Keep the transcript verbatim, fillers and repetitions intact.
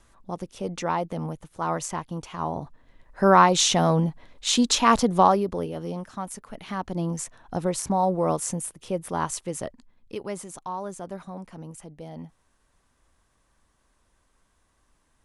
while the kid dried them with the flour-sacking towel. Her eyes shone. She chatted volubly of the inconsequent happenings of her small world since the kid's last visit. It was as all his other homecomings had been.